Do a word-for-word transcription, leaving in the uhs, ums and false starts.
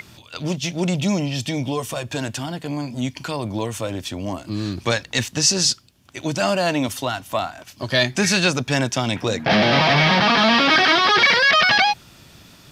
What, you, what are you doing? You're just doing glorified pentatonic? I mean, you can call it glorified if you want. Mm. But if this is, without adding a flat five. Okay. This is just a pentatonic lick.